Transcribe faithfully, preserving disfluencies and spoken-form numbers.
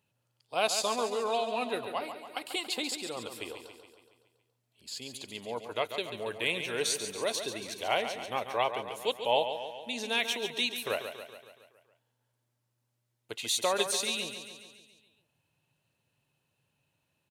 Last summer, we were all wondering, why, why can't Chase get on the field? He seems to be more productive, more dangerous than the rest of these guys. He's not dropping the football, and he's an actual deep threat. But you started seeing